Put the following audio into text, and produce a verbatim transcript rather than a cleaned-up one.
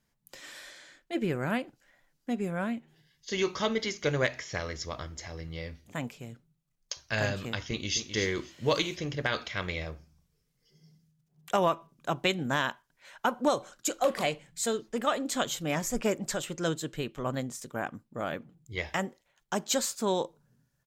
Maybe you're right. Maybe you're right. So your comedy's going to excel is what I'm telling you. Thank you. Um, Thank you. I think you should think you do... Should... What are you thinking about Cameo? Oh, I, I've been that. I, well, okay, so they got in touch with me, as they get in touch with loads of people on Instagram, right? Yeah. And I just thought,